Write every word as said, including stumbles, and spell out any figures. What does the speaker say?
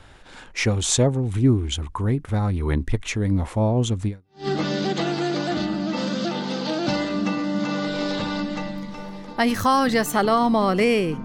shows several views of great value in picturing the falls of the ای خواجه سلام علیک